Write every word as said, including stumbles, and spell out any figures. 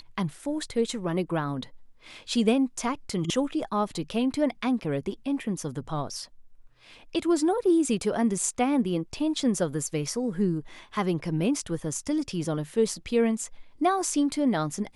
and forced her to run aground. She then tacked and shortly after came to an anchor at the entrance of the pass. It was not easy to understand the intentions of this vessel who, having commenced with hostilities on her first appearance, now seemed to announce an